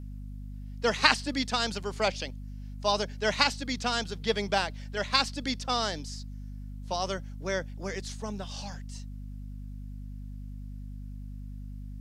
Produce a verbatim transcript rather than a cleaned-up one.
There has to be times of refreshing, Father. There has to be times of giving back. There has to be times, Father, where, where it's from the heart.